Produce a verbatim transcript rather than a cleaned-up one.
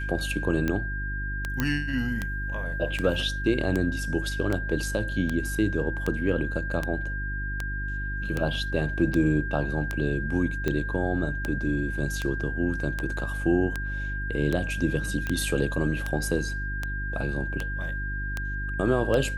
Je pense que tu connais, non? Oui, oui, oui. Ouais, ouais. Bah, tu vas acheter un indice boursier, on appelle ça, qui essaie de reproduire le C A C quarante. Tu vas acheter un peu de, par exemple, Bouygues Télécom, un peu de Vinci Autoroute, un peu de Carrefour. Et là, tu diversifies sur l'économie française, par exemple. Ouais. Non, mais en vrai, je